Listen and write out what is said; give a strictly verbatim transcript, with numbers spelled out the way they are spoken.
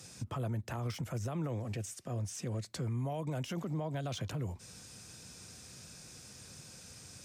Parlamentarischen Versammlung. Und jetzt bei uns hier heute Morgen. Einen schönen guten Morgen, Herr Laschet. Hallo.